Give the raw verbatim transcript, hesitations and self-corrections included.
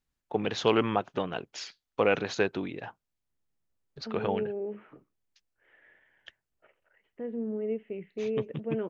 comer solo en McDonald's por el resto de tu vida? Escoge una. Uh, esta es muy difícil. Bueno,